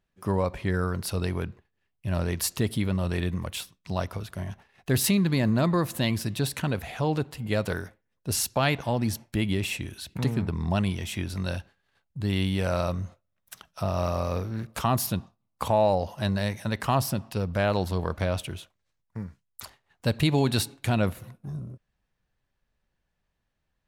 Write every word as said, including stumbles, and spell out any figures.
grew up here, and so they would, you know, they'd stick even though they didn't much like what was going on. There seemed to be a number of things that just kind of held it together despite all these big issues, particularly mm. the money issues and the the um, uh, constant call and the, and the constant uh, battles over pastors. Mm. That people would just kind of